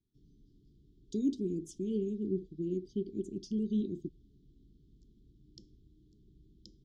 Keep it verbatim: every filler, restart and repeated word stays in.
Dort war er zwei Jahre im Koreakrieg als Artillerieoffizier.